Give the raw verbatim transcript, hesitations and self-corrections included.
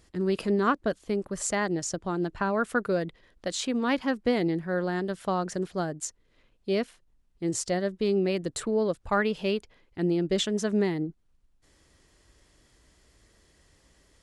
and we cannot but think with sadness upon the power for good that she might have been in her land of fogs and floods, if, instead of being made the tool of party hate and the ambitions of men,